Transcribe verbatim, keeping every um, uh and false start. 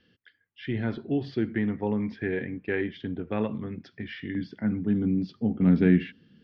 She has also been a volunteer engaged in development issues and women's organization.